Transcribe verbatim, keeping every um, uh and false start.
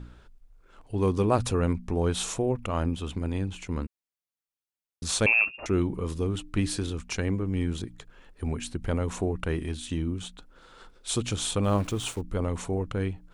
although the latter employs four times as many instruments. The same is true of those pieces of chamber music in which the pianoforte is used, such as sonatas for pianoforte,